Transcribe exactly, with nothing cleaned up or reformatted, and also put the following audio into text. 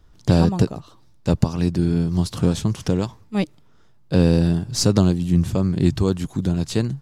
T'as, t'as, t'as parlé de menstruation tout à l'heure. Oui. Euh, ça dans la vie d'une femme et toi du coup dans la tienne,